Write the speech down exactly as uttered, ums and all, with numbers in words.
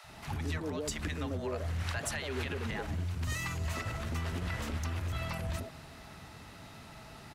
with your rod tip in the water. That's how you'll get a pound.